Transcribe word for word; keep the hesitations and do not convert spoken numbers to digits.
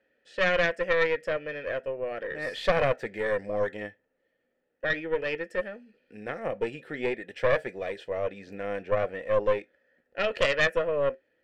Shout out to Harriet Tubman and Ethel Waters. Man, shout out to Garrett Morgan. Are you related to him? Nah, but he created the traffic lights for all these non-driving L A. Okay, that's a whole